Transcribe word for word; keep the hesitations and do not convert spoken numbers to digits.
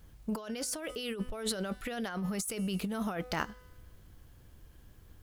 গণেশৰ এই ৰূপৰ জনপ্ৰিয় নাম হৈছে বিঘ্নহৰ্তা।